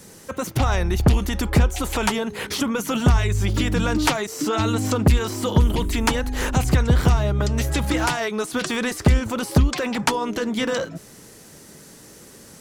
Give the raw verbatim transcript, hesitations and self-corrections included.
Es ist peinlich, Brudi, du kannst nur verlieren. Stimme so leise, jede Line scheiße. Alles an dir ist so unroutiniert. Hast keine Reime, nichts irgendwie eigenes. Wird für dich Skill, wurdest du denn geboren, denn jede